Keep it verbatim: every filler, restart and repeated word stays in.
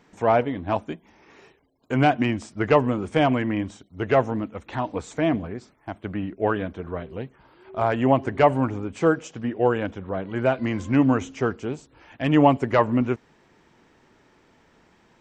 thriving and healthy. And that means the government of the family means the government of countless families have to be oriented rightly. Uh, you want the government of the church to be oriented rightly. That means numerous churches. And you want the government of